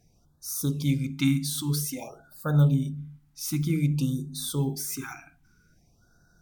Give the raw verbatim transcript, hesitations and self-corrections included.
sécurité sociale. Finally, sécurité sociale.